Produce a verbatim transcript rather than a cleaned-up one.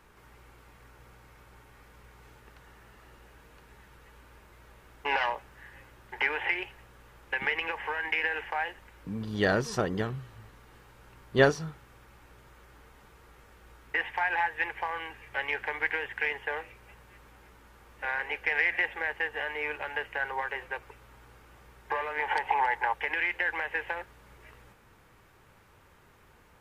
Now, do you see the meaning of run D L L file? Yes, yeah. Yes. This file has been found on your computer screen, sir. And you can read this message and you will understand what is the problem you're facing right now. Can you read that message, sir?